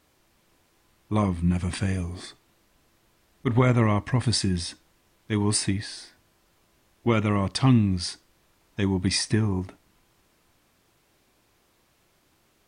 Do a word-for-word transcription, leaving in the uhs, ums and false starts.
Love never fails. But where there are prophecies, they will cease. Where there are tongues, they will be stilled.